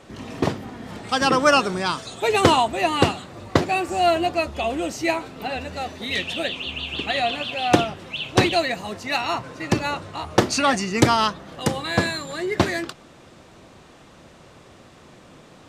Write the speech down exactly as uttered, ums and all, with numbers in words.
他家的味道怎么样？非常好，非常好。不但是那个狗肉香，还有那个皮也脆，还有那个味道也好极了啊！谢谢他啊！吃了几斤刚刚？我们我们一个人。